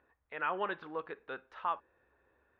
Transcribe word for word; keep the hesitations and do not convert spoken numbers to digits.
and I wanted to look at the top